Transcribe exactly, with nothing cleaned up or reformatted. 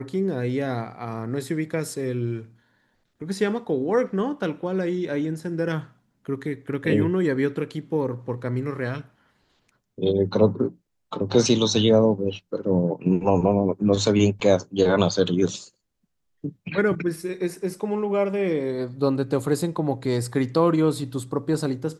coworking, ahí a, a- no sé si ubicas el, creo que se llama Cowork, ¿no? Tal cual ahí, ahí en Sendera. Creo que, creo que hay Eh, uno y había otro aquí por, por Camino Real. eh, creo que, creo que sí los he llegado a ver, pero no, no, no, no sé bien qué ha- llegan a hacer ellos. Bueno, pues e- es, es como un lugar de donde te ofrecen como que escritorios y tus propias salitas